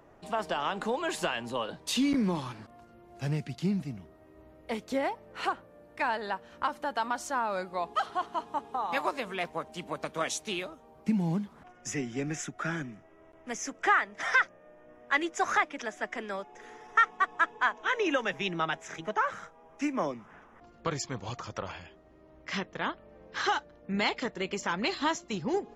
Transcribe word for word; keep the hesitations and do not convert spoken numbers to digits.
Was daran komisch sein soll. Timon! Θα είναι επικίνδυνο. Ε και? Χα, καλά. Αυτά τα μασάω εγώ. Εγώ δεν βλέπω τίποτα το αστείο. Timon, זה יהיה מסוכן. מסוכן? חה! אני צוחקת לסכנות. אני לא מבין מה מצחיק אותך. טימון. पर इसमें बहुत खतरा है. खतरा? हाँ, मैं खतरे के सामने हंसती हूँ.